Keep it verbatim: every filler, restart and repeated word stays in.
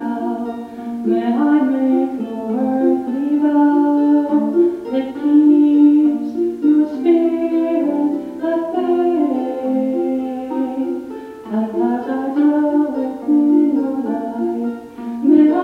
May I make no earthly vow that keeps your spirit at bay, and as I dwell within your light, may I